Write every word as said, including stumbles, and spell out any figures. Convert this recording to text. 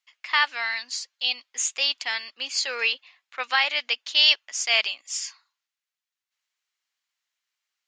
Caverns in Staunton, Missouri provided the cave settings.